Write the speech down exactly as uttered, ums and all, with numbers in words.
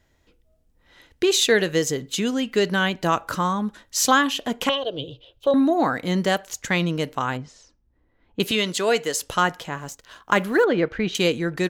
Be sure to visit juliegoodnight.com slash academy for more in-depth training advice. If you enjoyed this podcast, I'd really appreciate your good